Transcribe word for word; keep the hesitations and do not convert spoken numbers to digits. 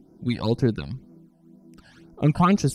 We altered them. Unconscious